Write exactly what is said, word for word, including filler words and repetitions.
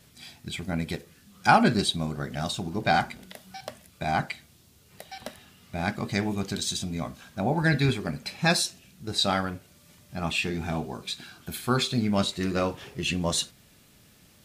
is we're going to get out of this mode right now. So we'll go back, back, back. Okay, we'll go to the system of the arm. Now what we're going to do is we're going to test the siren, and I'll show you how it works. The first thing you must do, though, is you must